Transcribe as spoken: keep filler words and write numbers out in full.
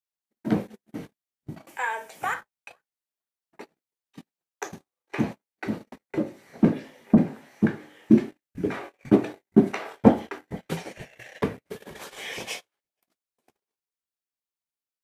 and back.